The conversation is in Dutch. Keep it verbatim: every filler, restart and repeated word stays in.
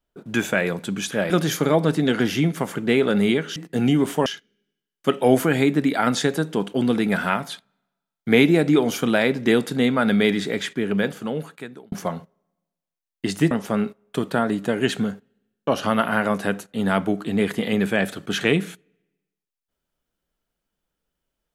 de vijand te bestrijden. Dat is veranderd in een regime van verdeel en heers, een nieuwe vorm van overheden die aanzetten tot onderlinge haat, media die ons verleiden deel te nemen aan een medisch experiment van ongekende omvang. Is dit een vorm van totalitarisme, zoals Hannah Arendt het in haar boek in negentien eenenvijftig beschreef?